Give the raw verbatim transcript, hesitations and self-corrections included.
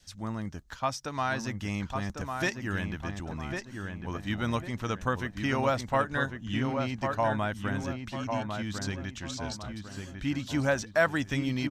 is willing to customize willing a game plan to fit your individual needs. Well, if you've been looking for the perfect P O S partner, you need to call my friends at P D Q Signature Systems. P D Q has everything you need